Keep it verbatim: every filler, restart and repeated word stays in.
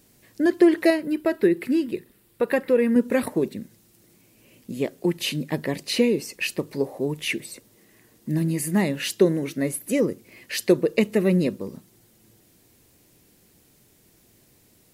Но только не по той книге, по которой мы проходим. Я очень огорчаюсь, что плохо учусь, но не знаю, что нужно сделать, чтобы этого не было.